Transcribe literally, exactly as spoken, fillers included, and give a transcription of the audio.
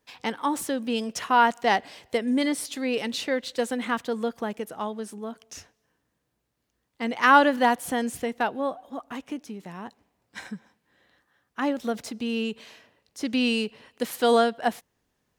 And also being taught that, that ministry and church doesn't have to look like it's always looked. And out of that sense, they thought, well, well, I could do that. I would love to be to be the Philip of